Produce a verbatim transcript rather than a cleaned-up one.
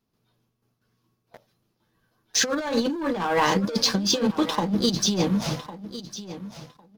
除了一目了然的呈现不同意见